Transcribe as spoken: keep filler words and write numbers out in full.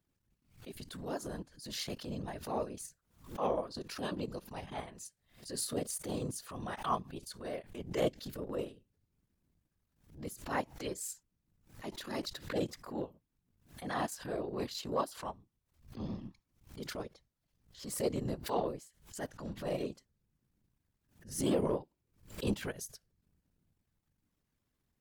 If it wasn't the shaking in my voice, or the trembling of my hands, the sweat stains from my armpits were a dead giveaway. Despite this, I tried to play it cool and asked her where she was from. Mm, Detroit, she said in a voice that conveyed zero interest.